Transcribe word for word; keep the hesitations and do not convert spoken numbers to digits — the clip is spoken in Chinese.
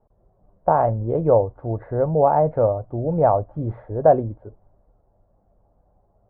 但也有主持默哀者读秒计时的例子。